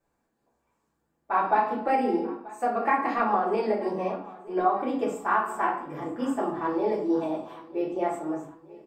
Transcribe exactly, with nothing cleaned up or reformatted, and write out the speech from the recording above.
पापा की परी सबका कहा मानने लगी हैं, नौकरी के साथ साथ घर भी संभालने लगी हैं। बेटियां समझ